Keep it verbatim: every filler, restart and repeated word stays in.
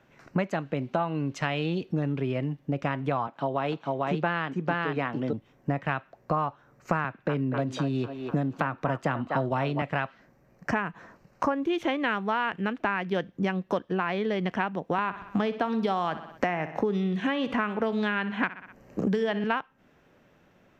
ไม่จำเป็นต้องใช้เงินเหรียญในการหยอดเอาไว้เอาไว้ที่บ้านที่บ้านตัวอย่างหนึ่งนะครับก็ฝากเป็นบัญชีเงินฝากประจำเอาไว้นะครับค่ะคนที่ใช้นามว่าน้ำตาหยดยังกดไลค์เลยนะคะบอกว่าไม่ต้องหยอดแต่คุณให้ทางโรงงานหักเดือนละ